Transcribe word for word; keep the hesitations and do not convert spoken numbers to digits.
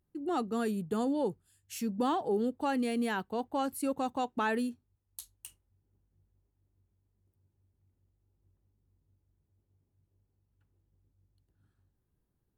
ní gbọ̀ngàn ìdánwò, ṣùgbọ́n òun kọ́ ni ẹni àkọ́kọ́ tí ó kọ́kọ́ parí.